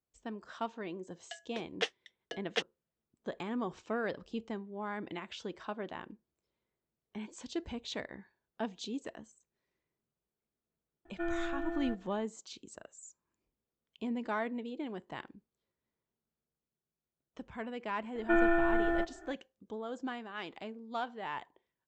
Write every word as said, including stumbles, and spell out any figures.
them coverings of skin and of the animal fur that will keep them warm and actually cover them. And it's such a picture of Jesus. It probably was Jesus in the Garden of Eden with them. The part of the Godhead who has a body that just like blows my mind. I love that